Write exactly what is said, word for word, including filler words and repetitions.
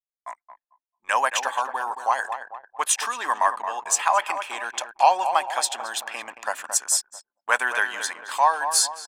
No extra hardware required. What's truly remarkable is how I can cater to all of my customers' payment preferences, whether they're using cards,